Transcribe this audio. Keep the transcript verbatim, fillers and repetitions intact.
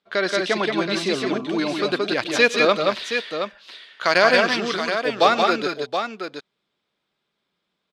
care se cheamă Dionisie Lupu, e un fel de piațetă care are în jur o bandă de